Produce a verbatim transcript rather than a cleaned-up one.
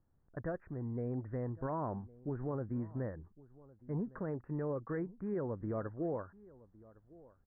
A Dutchman named Van Braam was one of these men, and he claimed to know a great deal of the art of war.